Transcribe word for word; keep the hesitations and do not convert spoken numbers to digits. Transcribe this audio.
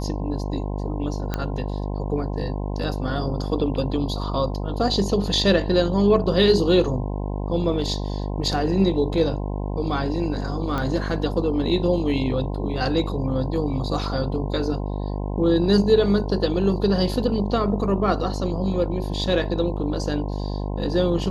تسيب الناس دي، المفروض مثلا حد حكومة ت- تقف معاهم وتاخدهم توديهم مصحات، ما ينفعش تسيبوا في الشارع كده، لأن هم برضه هيأذوا غيرهم. هم مش مش عايزين يبقوا كده، هم عايزين هم عايزين حد ياخدهم من ايدهم ويود- ويعالجهم ويوديهم مصحة يوديهم كذا. والناس دي لما انت تعمل لهم كده هيفيد المجتمع بكره بعد، احسن ما هم مرميين في الشارع كده. ممكن مثلا زي ما بنشوف